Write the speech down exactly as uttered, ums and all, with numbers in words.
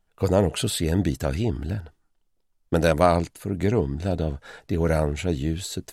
kunde han också se en bit av himlen. Men den var allt för grumlad av det orangea ljuset